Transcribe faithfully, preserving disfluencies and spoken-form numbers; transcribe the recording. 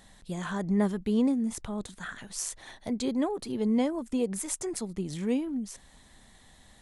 He had never been in this part of the house, and did not even know of the existence of these rooms.